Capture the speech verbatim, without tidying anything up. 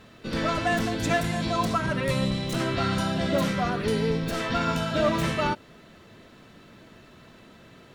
Well, let me tell you, nobody, nobody, nobody, nobody.